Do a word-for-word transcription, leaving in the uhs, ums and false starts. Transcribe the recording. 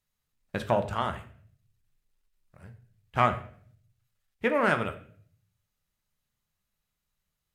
It's called time. Right? Time. You don't have enough